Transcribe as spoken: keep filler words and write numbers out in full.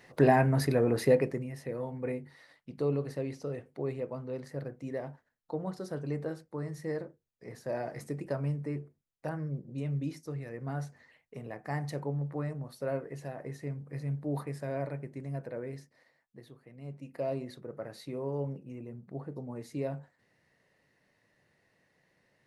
planos y la velocidad que tenía ese hombre y todo lo que se ha visto después, ya cuando él se retira, cómo estos atletas pueden ser esa, estéticamente tan bien vistos y además en la cancha, cómo pueden mostrar esa, ese, ese empuje, esa garra que tienen a través de su genética y de su preparación y del empuje, como decía.